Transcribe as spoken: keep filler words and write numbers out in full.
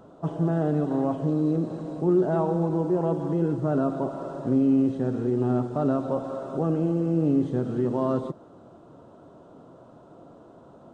الرحمن الرحيم قل أعوذ برب الفلق من شر ما خلق ومن شر غاسق